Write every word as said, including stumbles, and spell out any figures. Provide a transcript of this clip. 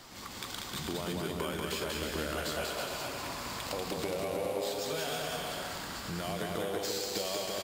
Blinded by the shiny grass, all the bells, nautical stuff.